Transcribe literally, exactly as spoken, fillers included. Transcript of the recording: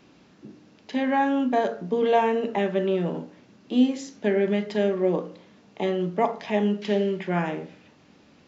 Terang Bulan Avenue East Perimeter Road and Brockhampton Drive